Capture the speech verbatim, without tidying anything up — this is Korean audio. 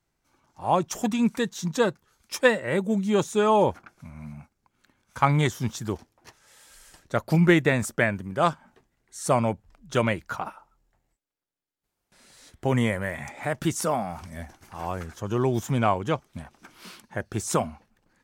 아, 초딩 때 진짜 최애곡이었어요. 음, 강예순 씨도. 자, 군베이 댄스 밴드입니다. Son of Jamaica. 보니엠의 해피송. 예. 아, 저절로 웃음이 나오죠. 예. 해피송.